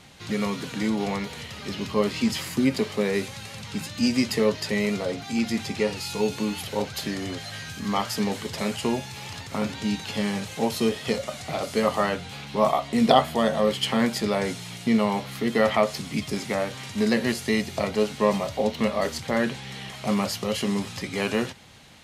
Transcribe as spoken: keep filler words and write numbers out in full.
you know, the blue one, is because he's free to play, he's easy to obtain, like easy to get his soul boost up to maximal potential, and he can also hit a bit hard. Well, in that fight I was trying to like, you know, figure out how to beat this guy. In the later stage I just brought my ultimate arts card and my special move together,